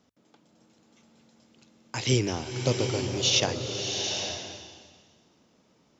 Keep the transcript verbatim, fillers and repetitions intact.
афина кто такой мещанин